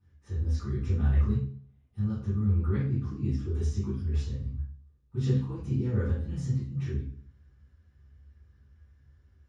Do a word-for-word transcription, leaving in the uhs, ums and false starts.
said Miss Greeb dramatically, and left the room greatly pleased with this secret understanding, which had quite the air of an innocent intrigue.